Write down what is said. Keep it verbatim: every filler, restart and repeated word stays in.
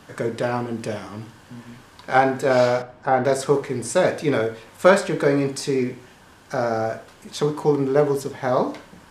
go down and down. Mm-hmm. And, uh, and as Hawkins said, you know, first you're going into, uh, shall we call them levels of hell?